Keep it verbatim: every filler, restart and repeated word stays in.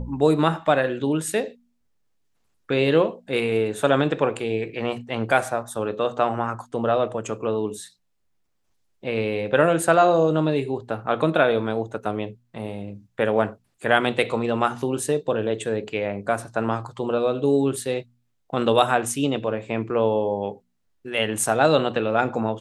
voy más para el dulce, pero eh, solamente porque en, est- en casa, sobre todo, estamos más acostumbrados al pochoclo dulce. Eh, pero no, el salado no me disgusta, al contrario, me gusta también. Eh, pero bueno, generalmente he comido más dulce por el hecho de que en casa están más acostumbrados al dulce. Cuando vas al cine, por ejemplo, el salado no te lo dan como